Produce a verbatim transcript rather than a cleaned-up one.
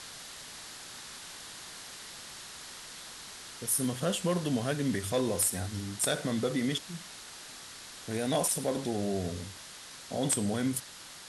بس ما فيهاش برضو مهاجم بيخلص يعني من ساعة ما مبابي مشي، وهي ناقصة برضو عنصر مهم